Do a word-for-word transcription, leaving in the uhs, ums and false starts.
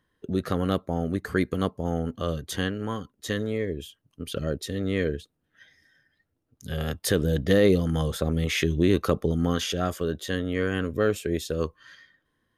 We coming up on, we creeping up on uh ten month, ten years. I'm sorry, ten years. Uh, to the day almost. I mean, shoot, we a couple of months shy for the ten year anniversary. So